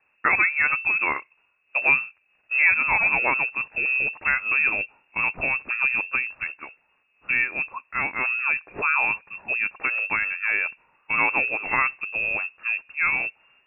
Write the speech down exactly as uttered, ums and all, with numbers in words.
表演也是对的，然后你也知道他的话都是从我这边没有，然后他自己有对对的，所以我只要要那一块啊，之后也可以弄回来呀，然后我这边是多问题，就